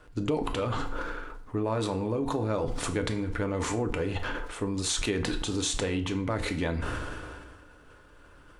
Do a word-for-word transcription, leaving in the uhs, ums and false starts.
The Doctor relies on local help for getting the pianoforte from the skid to the stage and back again.